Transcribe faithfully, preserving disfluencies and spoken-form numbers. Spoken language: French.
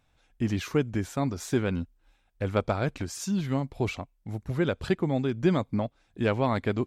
et les chouettes dessins de Sévanie. Elle va paraître le six juin prochain. Vous pouvez la précommander dès maintenant et avoir un cadeau